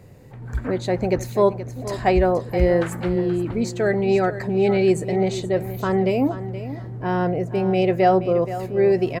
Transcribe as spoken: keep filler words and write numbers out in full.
which I think its full title is the Restore New York Communities Initiative funding, um, is being made available through the